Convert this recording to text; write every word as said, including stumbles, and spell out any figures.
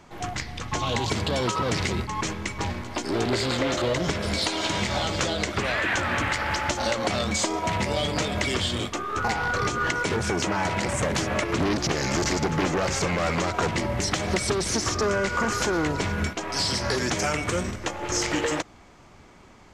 Hi, this is Gary Crosby. Well, this is Rico. I'm Johnny Clark. I'm on a lot of medication. Hi, this is my professor. Weekend, this is the big Rastaman Maccabees. This is Sister Kofu. This is Eddie Tanton speaking.